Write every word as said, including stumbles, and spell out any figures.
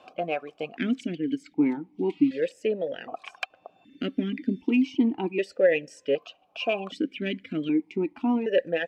and everything outside of the square will be your seam allowance. Upon completion of your squaring stitch, change the thread color to a color that matches